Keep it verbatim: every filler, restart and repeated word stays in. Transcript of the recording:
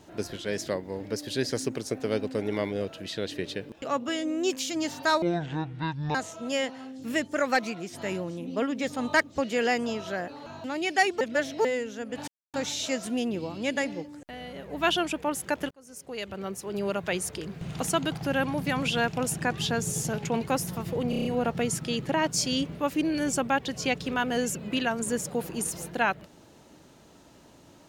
bezpieczeństwa, bo bezpieczeństwa stuprocentowego to nie mamy oczywiście na świecie. Oby nic się nie stało, żeby nas nie wyprowadzili z tej Unii, bo ludzie są tak podzieleni, że no nie daj Bóg, żeby coś się zmieniło, nie daj Bóg. Uważam, że Polska tylko zyskuje, będąc w Unii Europejskiej. Osoby, które mówią, że Polska przez członkostwo w Unii Europejskiej traci, powinny zobaczyć, jaki mamy bilans zysków i strat.